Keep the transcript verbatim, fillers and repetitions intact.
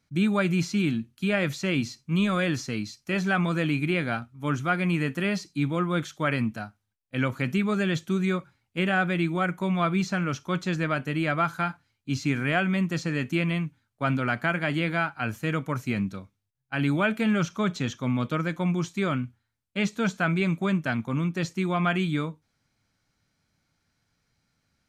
B Y D Seal, Kia F seis, NIO L seis, Tesla Model Y, Volkswagen I D tres y Volvo X cuarenta. El objetivo del estudio era averiguar cómo avisan los coches de batería baja y si realmente se detienen cuando la carga llega al cero por ciento. Al igual que en los coches con motor de combustión, estos también cuentan con un testigo amarillo